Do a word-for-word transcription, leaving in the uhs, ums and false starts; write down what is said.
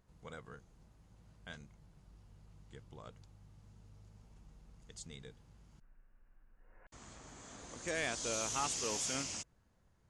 whatever, and give blood. It's needed. Okay, at the hospital soon.